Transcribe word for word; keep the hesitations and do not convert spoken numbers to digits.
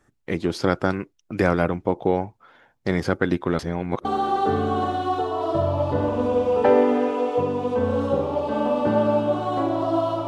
Ellos tratan de hablar un poco en esa película, así como